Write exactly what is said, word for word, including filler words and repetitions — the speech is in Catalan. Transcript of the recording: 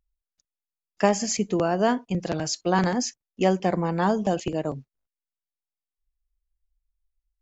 Casa situada entre les Planes i el termenal del Figaró.